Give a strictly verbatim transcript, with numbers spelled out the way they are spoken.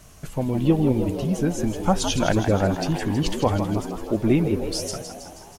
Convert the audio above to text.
Formulierungen wie diese sind fast schon eine Garantie für nicht vorhandenes Problembewusstsein.